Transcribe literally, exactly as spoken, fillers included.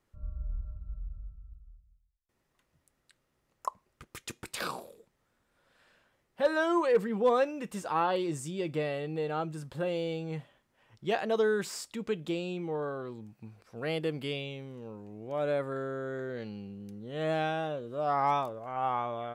Hello everyone, it is I, Z again, and I'm just playing yet another stupid game or random game or whatever, and yeah,